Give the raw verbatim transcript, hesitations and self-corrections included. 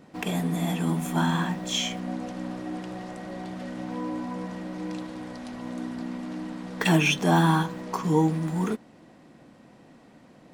generować każda komórka